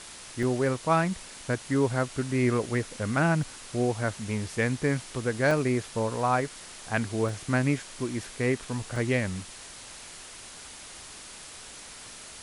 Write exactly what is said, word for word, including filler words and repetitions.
you will find that you have to deal with a man who has been sentenced to the galleys for life and who has managed to escape from Cayenne.